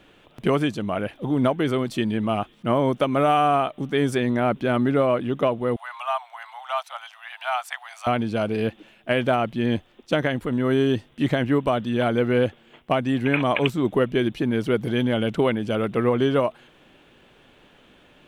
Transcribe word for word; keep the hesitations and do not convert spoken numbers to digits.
ပြောစီချင်ပါတယ်အခုနောက်ပိတ်ဆုံးအခြေအနေမှာနော်သမ္မတဦးသိန်းစိန်ကပြန်ပြီးတော့ရွေးကောက်ပွဲဝင်မလားမဝင်ဘူးလားဆိုတဲ့လူတွေအများစိတ်ဝင်စားနေကြတယ်အဲ့ဒါအပြင်ကြံ့ခိုင်ဖွံ့ဖြိုးရေးပြည်ခိုင်ဖြိုးပါတီကလည်းပဲပါတီတွင်းမှာအုပ်စုအကွဲပြဲဖြစ်နေဆိုတဲ့သတင်းတွေကလည်းထုတ်ဝေနေကြတော့တော်တော်လေးတော့